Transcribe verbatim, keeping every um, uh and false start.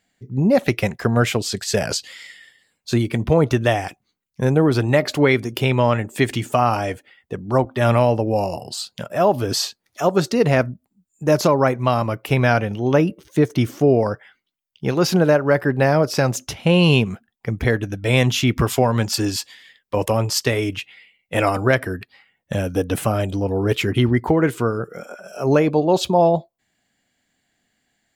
significant commercial success. So you can point to that. And then there was a next wave that came on in fifty-five that broke down all the walls. Now, Elvis, Elvis did have That's All Right Mama, came out in late fifty-four. You listen to that record now, it sounds tame compared to the Banshee performances, both on stage and on record, uh, that defined Little Richard. He recorded for a label, a little small